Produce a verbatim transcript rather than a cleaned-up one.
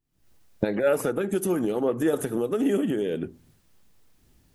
Yani Galatasaray'dan kötü oynuyor ama diğer takımlardan iyi oynuyor yani.